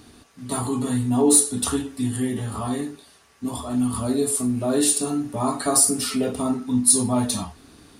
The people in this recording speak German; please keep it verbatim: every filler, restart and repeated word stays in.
Darüber hinaus betrieb die Reederei noch eine Reihe von Leichtern, Barkassen, Schleppern und so weiter.